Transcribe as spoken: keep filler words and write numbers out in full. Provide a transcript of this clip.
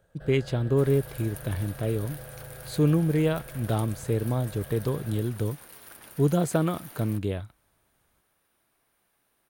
ᱯᱮ ᱪᱟᱸᱫᱳ ᱨᱮ ᱛᱷᱤᱨ ᱛᱟᱦᱮᱱ ᱛᱟᱭᱚᱢ ᱥᱩᱱᱩᱢ ᱨᱮᱭᱟᱜ ᱫᱟᱢ ᱥᱮᱨᱢᱟ ᱡᱚᱴᱮᱫᱚᱜ ᱧᱮᱞ ᱫᱚ ᱩᱫᱟᱹᱥᱟᱱᱟᱜ ᱠᱟᱱ ᱜᱮᱭᱟ ᱾